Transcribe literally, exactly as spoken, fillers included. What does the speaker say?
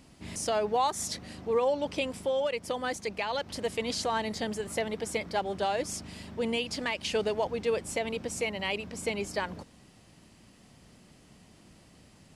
So whilst we're all looking forward, it's almost a gallop to the finish line in terms of the seventy percent double dose, we need to make sure that what we do at seventy percent and eighty percent is done